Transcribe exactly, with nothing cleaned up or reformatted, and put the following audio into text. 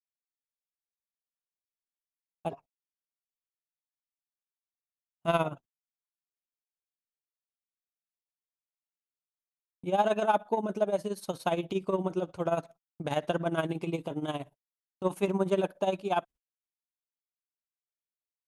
हाँ यार, अगर आपको मतलब ऐसे सोसाइटी को मतलब थोड़ा बेहतर बनाने के लिए करना है, तो फिर मुझे लगता है कि आप